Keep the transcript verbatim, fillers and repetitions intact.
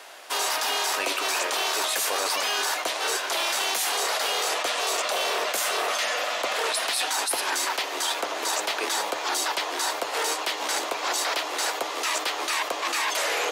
На ютубе это все по-разному. Просто все поставим. Все опять.